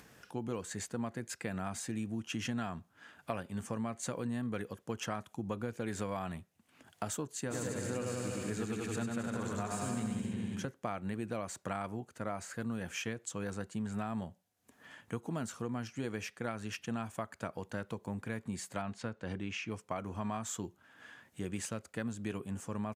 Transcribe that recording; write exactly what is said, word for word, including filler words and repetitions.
Bylo systematické násilí vůči ženám, ale informace o něm byly od počátku bagatelizovány. Asociace Krizového centra pro znásilnění před pár dny vydala zprávu, která shrnuje vše, co je zatím známo. Dokument shromažďuje veškerá zjištěná fakta o této konkrétní stránce tehdejšího vpádu Hamásu. Je výsledkem sběru informací